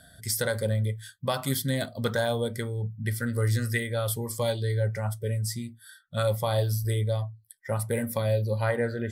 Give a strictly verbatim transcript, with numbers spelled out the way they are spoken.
किस तरह करेंगे। बाकी उसने बताया हुआ कि वो डिफरेंट वर्जन्स देगा, सोर्स फाइल देगा, ट्रांसपेरेंसी फाइल्स देगा, ट्रांसपेरेंट फाइल्स और हाई रेजोल्यूशन